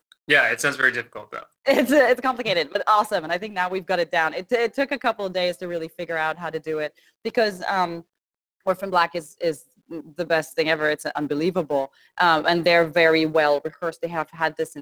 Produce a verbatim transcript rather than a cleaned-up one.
Yeah, it sounds very difficult though. It's uh, it's complicated, but awesome. And I think now we've got it down. It, it took a couple of days to really figure out how to do it because um, Orphan Black is is the best thing ever. It's unbelievable, um, and they're very well rehearsed. They have had this in